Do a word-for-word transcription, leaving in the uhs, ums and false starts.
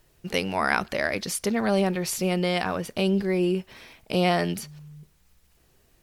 thing more out there. I just didn't really understand it. I was angry, and